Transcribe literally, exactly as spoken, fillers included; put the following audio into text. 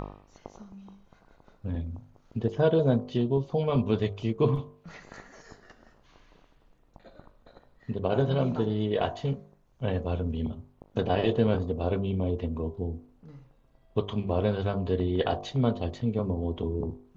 세상에. 네. 근데 살은 안 찌고 속만 무대끼고 근데 마른 마른 미만. 사람들이 아침 네, 마른 미만. 그러니까 나이 들면서 이제 마른 미만이 된 거고 네. 보통 마른 사람들이 아침만 잘 챙겨 먹어도